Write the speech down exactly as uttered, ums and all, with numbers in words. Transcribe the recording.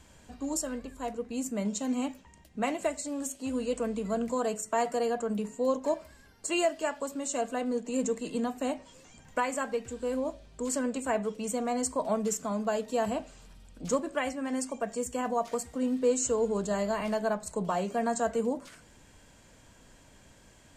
To seventy five rupees mention है। Manufacturing इसकी हुई है ट्वेंटी वन को और एक्सपायर करेगा ट्वेंटी फोर को। थ्री ईयर की आपको इसमें शेल्फ लाइफ मिलती है जो कि इनफ है। प्राइस आप देख चुके हो टू सेवेंटी फाइव रुपीज है। मैंने इसको ऑन डिस्काउंट बाय किया है। जो भी प्राइस में मैंने इसको परचेज किया है वो आपको स्क्रीन पे शो हो जाएगा। एंड अगर आप इसको बाय करना चाहते हो